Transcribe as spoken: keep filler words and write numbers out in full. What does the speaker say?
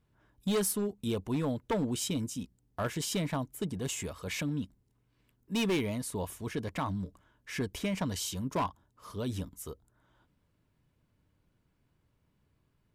耶稣也不用动物献祭，而是献上自己的血和生命。利未人所服侍的帐幕是天上的形状和影子。